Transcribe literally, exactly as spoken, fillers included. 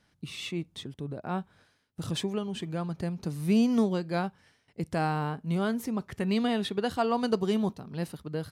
אישית של תודעה, וחשוב לנו שגם אתם תבינו רגע את הניואנסים הקטנים האלה, שבדרך כלל לא מדברים אותם, להפך, בדרך